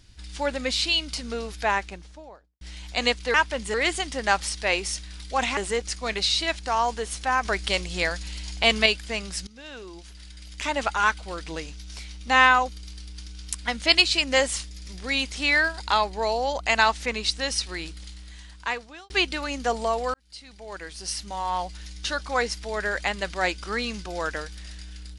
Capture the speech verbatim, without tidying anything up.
for the machine to move back and forth. And if there happens there isn't enough space, what happens is it's going to shift all this fabric in here and make things move kind of awkwardly. Now I'm finishing this wreath here. I'll roll and I'll finish this wreath. I will be doing the lower two borders, the small turquoise border and the bright green border.